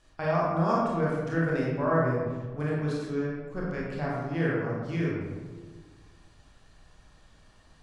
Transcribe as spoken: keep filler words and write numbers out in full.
I ought not to have driven a bargain when it was to equip a cavalier like you.